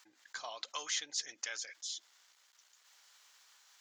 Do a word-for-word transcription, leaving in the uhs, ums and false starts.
called Oceans and Deserts.